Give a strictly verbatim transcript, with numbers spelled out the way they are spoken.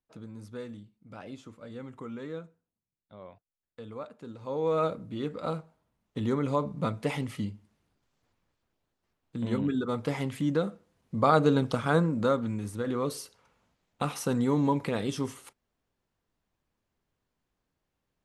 بالنسبة لي بعيشه في أيام الكلية، اه. الوقت اللي هو بيبقى اليوم اللي هو بمتحن فيه. اليوم امم. اللي بمتحن فيه ده بعد الامتحان ده بالنسبة لي بص، أحسن يوم ممكن أعيشه في